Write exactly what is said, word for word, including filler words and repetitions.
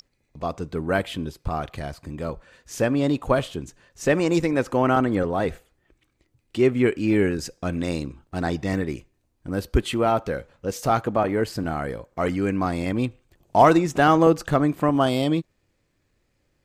about the direction this podcast can go. Send me any questions. Send me anything that's going on in your life. Give your ears a name, an identity, and let's put you out there. Let's talk about your scenario. Are you in Miami? Are these downloads coming from Miami?